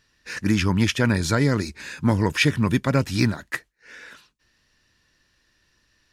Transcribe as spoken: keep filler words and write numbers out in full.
Když ho měšťané zajali, mohlo všechno vypadat jinak.